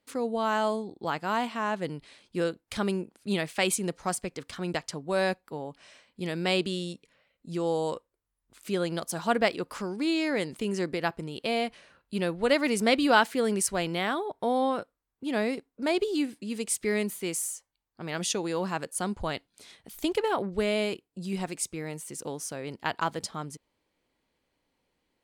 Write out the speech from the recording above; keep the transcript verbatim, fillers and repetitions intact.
for a while like I have, and you're coming, you know, facing the prospect of coming back to work, or, you know, maybe you're feeling not so hot about your career and things are a bit up in the air, you know, whatever it is, maybe you are feeling this way now, or, you know, maybe you've you've experienced this. I mean, I'm sure we all have at some point. Think about where you have experienced this also in, at other times.